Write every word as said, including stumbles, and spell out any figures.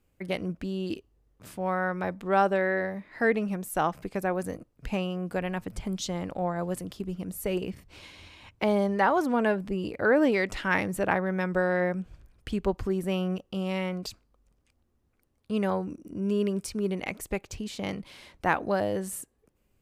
getting beat, for my brother hurting himself because I wasn't paying good enough attention or I wasn't keeping him safe. And that was one of the earlier times that I remember people pleasing and, you know, needing to meet an expectation that was